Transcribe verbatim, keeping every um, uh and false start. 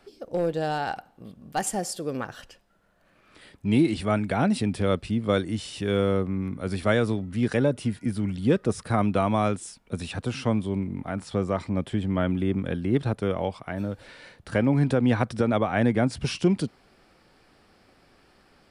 Oder was hast du gemacht? Nee, ich war gar nicht in Therapie, weil ich, ähm, also ich war ja so wie relativ isoliert. Das kam damals, also ich hatte schon so ein, zwei Sachen natürlich in meinem Leben erlebt, hatte auch eine Trennung hinter mir, hatte dann aber eine ganz bestimmte